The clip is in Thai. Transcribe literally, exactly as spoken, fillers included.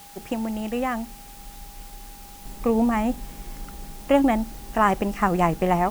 เพียงวันนี้หรือยังรู้ไหมเรื่องนั้นกลายเป็นข่าวใหญ่ไปแล้ว